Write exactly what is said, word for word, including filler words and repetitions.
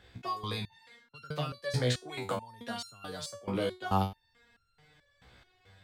tallin. Otetaan nyt esimerkiksi kuinka moni tässä ajassa, kun löytää